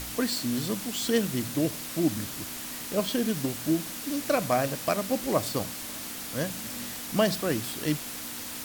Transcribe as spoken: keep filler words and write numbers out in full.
precisa do servidor público. É o servidor público que trabalha para a população, né? Mas para isso é